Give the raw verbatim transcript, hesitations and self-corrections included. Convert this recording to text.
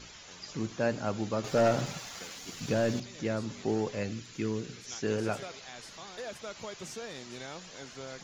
Sultan Abu Bakar, Gan Thiam Poh and Teo Ser Luck.